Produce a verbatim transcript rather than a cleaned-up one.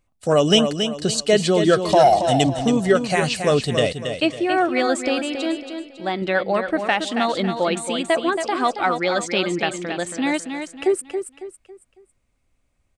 For a link, for a link to, to schedule, schedule your call, your call and improve your cash flow today. today. If you're a real estate agent, lender, or professional in Boise that wants to help our real estate investor listeners,